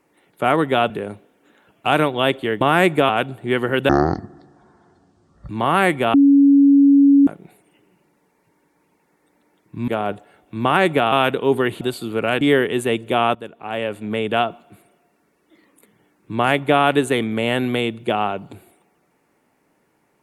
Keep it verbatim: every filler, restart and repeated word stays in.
If I were God, do, I don't like your, my God, you ever heard that? My God, my God, my God over here, this is what I hear, is a God that I have made up. My God is a man-made God.